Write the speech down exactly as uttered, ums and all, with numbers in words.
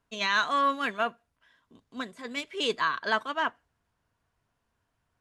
อย่างเงี้ยเออเหมือนแบบเหมือนฉันไม่ผิดอ่ะแล้วก็แบบ